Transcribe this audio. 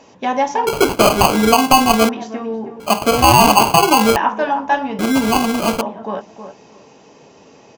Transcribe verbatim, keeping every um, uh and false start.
Yeah, there are some long time never meet still awkward. After long time you do, it's awkward.